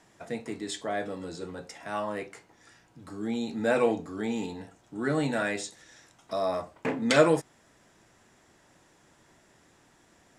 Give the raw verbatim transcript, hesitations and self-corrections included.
I think they describe them as a metallic green, metal green, really nice uh, metal.